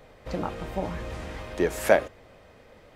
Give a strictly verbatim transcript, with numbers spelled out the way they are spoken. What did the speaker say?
him up before. The effect